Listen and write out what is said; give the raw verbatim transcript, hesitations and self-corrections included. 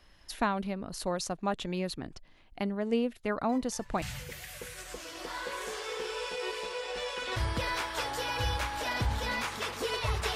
found him a source of much amusement and relieved their own disappointment.